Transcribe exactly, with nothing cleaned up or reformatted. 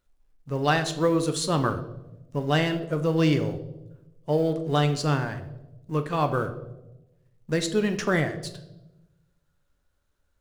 The last rose of summer, the land of the Lille, Old Lang Syne, Le Cauber. They stood entranced.